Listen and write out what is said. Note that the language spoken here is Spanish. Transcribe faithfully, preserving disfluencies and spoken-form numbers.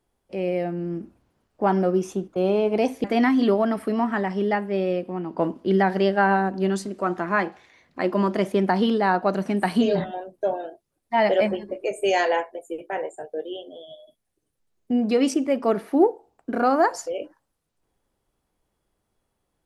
eh, cuando visité Grecia, Atenas y luego nos fuimos a las islas de, bueno, con islas griegas, yo no sé ni cuántas hay, hay como trescientas islas, cuatrocientas Sí, islas. un montón. Claro, Pero es- fuiste que sí a las principales, Santorini, yo visité Corfú, Rodas, ok.